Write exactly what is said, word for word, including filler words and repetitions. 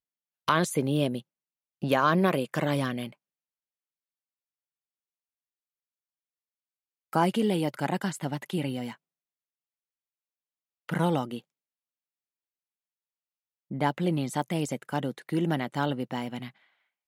Anssi Niemi ja Anna-Riikka Rajanen. Kaikille, jotka rakastavat kirjoja. Prologi. Dublinin sateiset kadut kylmänä talvipäivänä